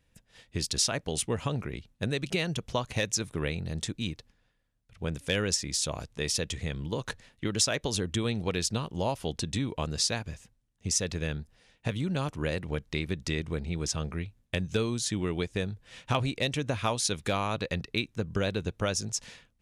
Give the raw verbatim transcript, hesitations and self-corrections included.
His disciples were hungry, and they began to pluck heads of grain and to eat. But when the Pharisees saw it, they said to him, "Look, your disciples are doing what is not lawful to do on the Sabbath." He said to them, "Have you not read what David did when he was hungry, and those who were with him, how he entered the house of God and ate the bread of the presence,